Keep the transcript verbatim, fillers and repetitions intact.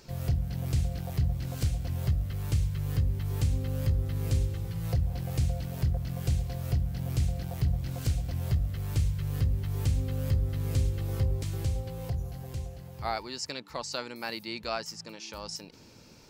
All right, we're just gonna cross over to Matty D, guys. He's gonna show us an